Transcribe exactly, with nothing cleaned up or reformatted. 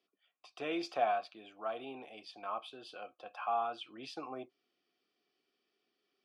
Today's task is writing a synopsis of Tata's recently